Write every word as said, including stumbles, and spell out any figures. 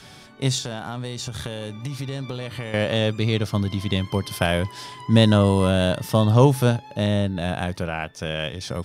is uh, aanwezig uh, dividendbelegger, uh, beheerder van de dividendportefeuille, Menno uh, van Hoven. En uh, uiteraard uh, is ook